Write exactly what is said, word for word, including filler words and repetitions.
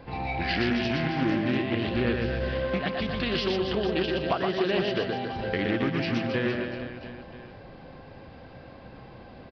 Jésus est né S D F, il a quitté son trône et son palais céleste, et il est venu sur terre.